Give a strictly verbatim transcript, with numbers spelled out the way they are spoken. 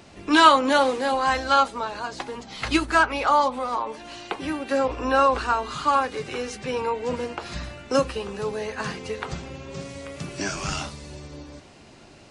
No, no, no, I love my husband. You've got me all wrong. You don't know how hard it is being a woman looking the way I do. Yeah, well...